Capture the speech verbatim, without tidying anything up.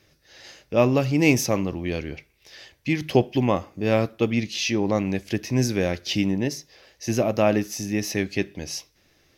Ve Allah yine insanları uyarıyor. Bir topluma veyahut da bir kişiye olan nefretiniz veya kininiz sizi adaletsizliğe sevk etmesin.